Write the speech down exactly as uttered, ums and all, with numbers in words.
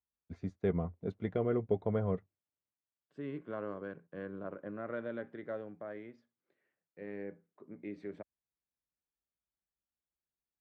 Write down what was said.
el sistema. Explícamelo un poco mejor. Sí, claro, a ver, en, la- en una red eléctrica de un país, eh, y si